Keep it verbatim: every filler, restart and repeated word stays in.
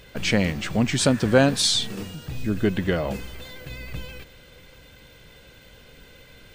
a change. Once you sent the vents, you're good to go.